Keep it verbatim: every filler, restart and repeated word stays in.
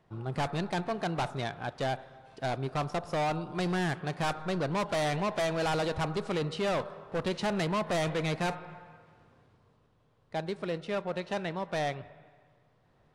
นะครับงั้นการป้องกันบัตรเนี่ยอาจจะมีความซับซ้อนไม่มากนะครับไม่เหมือนหม้อแปลงหม้อแปลงเวลาเราจะทำ differential protection ในหม้อแปลงเป็นไงครับการ differential protection ในหม้อแปลง